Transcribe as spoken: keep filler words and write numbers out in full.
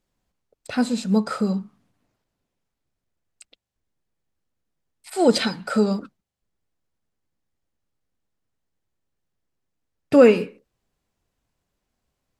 它是什么科？妇产科。对。